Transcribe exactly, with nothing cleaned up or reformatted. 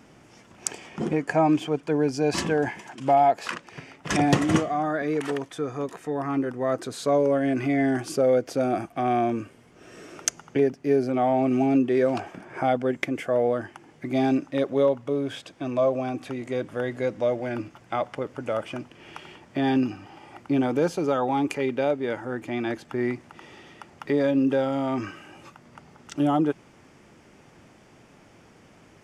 It comes with the resistor box, and you are able to hook four hundred watts of solar in here, so it's a um, it is an all-in-one deal hybrid controller. Again, it will boost in low wind till you get very good low wind output production. And you know, this is our one K W Hurricane X P, and uh, you know, I'm just